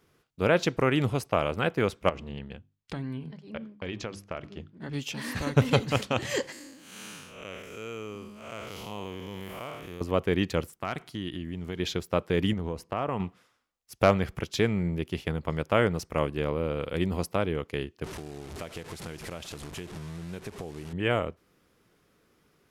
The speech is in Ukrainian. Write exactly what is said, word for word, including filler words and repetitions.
До речі, про Рінго Стара. Знаєте його справжнє ім'я? Та ні. Річард Старкі. Річард Старкі. Звати Річард Старкі, і він вирішив стати Рінго Старом з певних причин, яких я не пам'ятаю насправді, але Рінго Старі, окей, типу, так якось навіть краще звучить, нетипове ім'я.